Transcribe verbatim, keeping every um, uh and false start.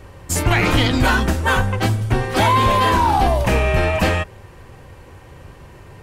Spanking up.